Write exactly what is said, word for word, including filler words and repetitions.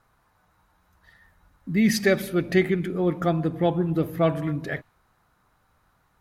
These steps were taken to overcome the problems of fraudulent activity.